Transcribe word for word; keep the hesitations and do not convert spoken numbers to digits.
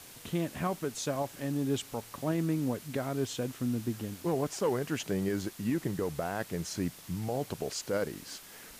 can't help itself, and it is proclaiming what God has said from the beginning. Well, what's so interesting is you can go back and see multiple studies